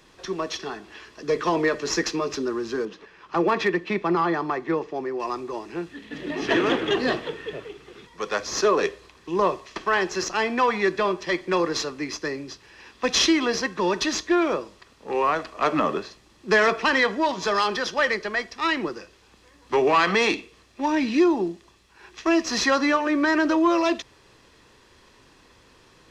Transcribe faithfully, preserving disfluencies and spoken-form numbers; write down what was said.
Too much time. They call me up for six months in the reserves. I want you to keep an eye on my girl for me while I'm gone, huh? Sheila? Yeah. But that's silly. Look, Francis, I know you don't take notice of these things, but Sheila's a gorgeous girl. Oh, I've, I've noticed. There are plenty of wolves around just waiting to make time with her. But why me? Why you? Francis, you're the only man in the world I...